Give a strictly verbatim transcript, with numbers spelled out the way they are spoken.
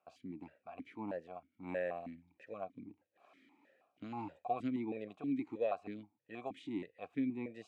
맞습니다. 많이 피곤하죠. 네, 피곤할 겁니다. 음, 공삼이공님이 쫑디 그거 아세요? 일곱 시 에프엠 대행진